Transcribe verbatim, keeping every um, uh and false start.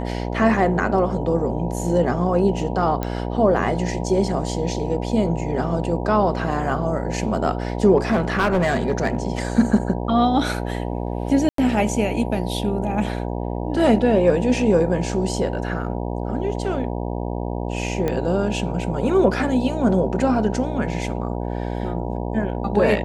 他还拿到了很多融资，然后一直到后来就是揭晓其实是一个骗局，然后就告他，然后什么的，就是我看了他的那样一个传记。哦，就是他还写了一本书的。对对，有就是有一本书写的他，好像就是叫雪的什么什么，因为我看的英文的，我不知道他的中文是什么。嗯，对。